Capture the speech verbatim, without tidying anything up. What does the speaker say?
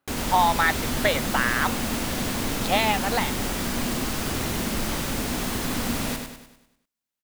พอมาถึงเฟสสามแค่นั้นแหละ